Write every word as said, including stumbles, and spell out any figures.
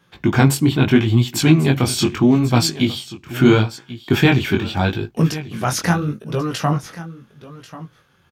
Du kannst mich natürlich nicht zwingen, etwas zu tun, was ich für gefährlich für dich halte. Und was kann Donald Trump